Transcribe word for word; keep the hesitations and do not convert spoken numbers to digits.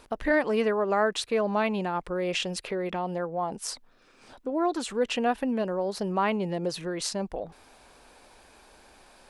Apparently, there were large-scale mining operations carried on there once. The world is rich enough in minerals, and mining them is very simple.